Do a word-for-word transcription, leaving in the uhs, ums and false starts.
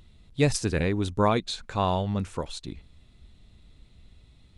Yesterday was bright, calm and frosty.